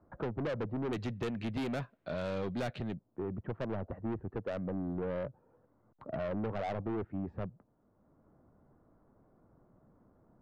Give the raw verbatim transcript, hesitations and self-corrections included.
تحكم في لعبة جميلة جدا قديمة آه ولكن بتوفر لها تحديث وتدعم اللغة العربية في سب